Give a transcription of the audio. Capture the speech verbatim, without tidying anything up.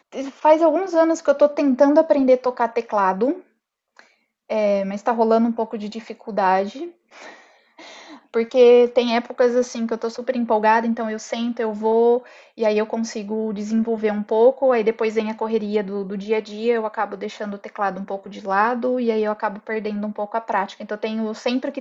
Faz alguns anos que eu tô tentando aprender a tocar teclado, é, mas tá rolando um pouco de dificuldade, porque tem épocas assim que eu tô super empolgada, então eu sento, eu vou, e aí eu consigo desenvolver um pouco, aí depois vem a correria do, do dia a dia, eu acabo deixando o teclado um pouco de lado, e aí eu acabo perdendo um pouco a prática. Então eu tenho sempre que